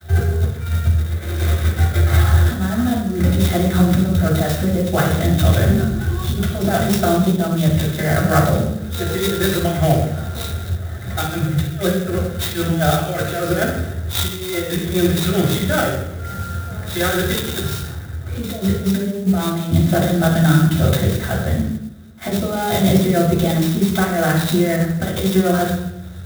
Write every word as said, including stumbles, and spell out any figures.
He's heading home from a protest with his wife and children. He pulled out his phone to film me a picture of rubble. This is my home. I'm going to our president. She is in this room. She died. She has a picture. He said that the bombing in southern Lebanon killed his cousin. Hezbollah and Israel began a ceasefire last year, but Israel has